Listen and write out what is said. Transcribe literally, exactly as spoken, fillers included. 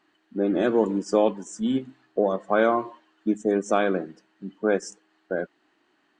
Whenever he saw the sea or a fire, he fell silent, impressed, perhaps.